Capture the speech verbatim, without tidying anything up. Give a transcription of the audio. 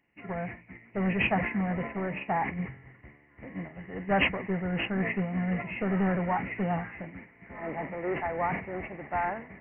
where there was a section where the tourists sat, and you know, that's what we were researching, and we were just sort of there to watch the action. And I believe I walked into the bar.